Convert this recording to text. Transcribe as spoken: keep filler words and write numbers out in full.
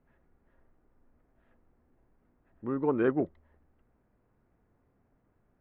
물건 왜곡.